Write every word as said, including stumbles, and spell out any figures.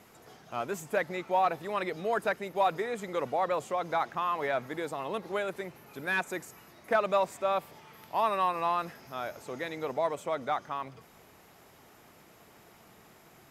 Uh, this is Technique WOD. If you want to get more Technique WOD videos, you can go to barbell shrug dot com. We have videos on Olympic weightlifting, gymnastics, kettlebell stuff, on and on and on. Uh, so again, you can go to barbell shrug dot com.